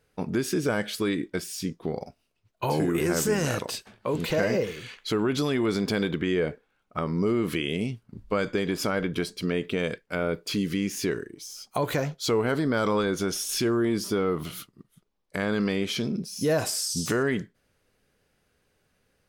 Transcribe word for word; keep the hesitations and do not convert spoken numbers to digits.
Well, this is actually a sequel. Oh, to is Heavy it? Metal. Okay. okay. So originally it was intended to be a, a movie, but they decided just to make it a T V series. Okay. So Heavy Metal is a series of animations. Yes. Very